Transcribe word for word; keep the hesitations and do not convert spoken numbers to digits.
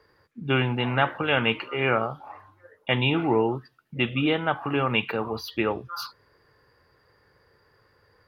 During the Napoleonic era, a new road, the Via Napoleonica, was built.